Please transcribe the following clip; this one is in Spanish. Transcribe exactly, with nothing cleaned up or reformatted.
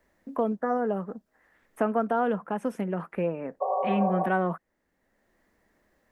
Contados los, son contados los casos en los que he encontrado